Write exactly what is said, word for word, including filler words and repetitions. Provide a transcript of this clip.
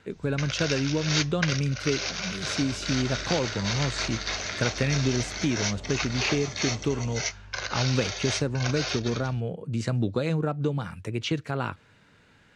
quella manciata di uomini e donne mentre si, si raccolgono, no? si, trattenendo il respiro, una specie di cerchio intorno a un vecchio, osservano un vecchio con ramo di sambuco, è un rabdomante che cerca l'acqua.